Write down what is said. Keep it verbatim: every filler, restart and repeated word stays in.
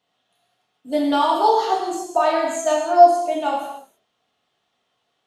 The novel has inspired several spin-off